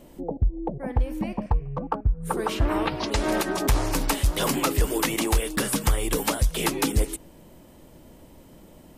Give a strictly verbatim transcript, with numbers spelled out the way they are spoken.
Prolific, fresh out. Tamma vya mubiri weka smile make minute.